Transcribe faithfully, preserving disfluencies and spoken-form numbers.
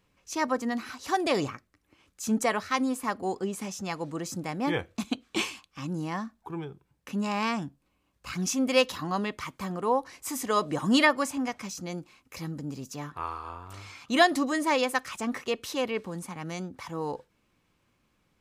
시아버지는 현대의학. 진짜로 한의사고 의사시냐고 물으신다면 예. 아니요. 그러면 그냥 당신들의 경험을 바탕으로 스스로 명의라고 생각하시는 그런 분들이죠. 아. 이런 두 분 사이에서 가장 크게 피해를 본 사람은 바로